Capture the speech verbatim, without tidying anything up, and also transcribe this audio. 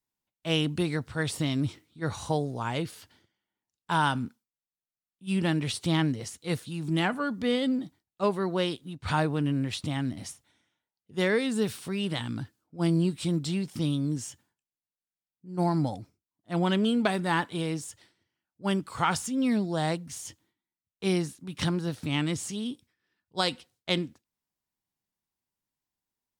a bigger person your whole life, um, you'd understand this. If you've never been overweight, you probably wouldn't understand this. There is a freedom when you can do things normal. And what I mean by that is when crossing your legs is becomes a fantasy, like, and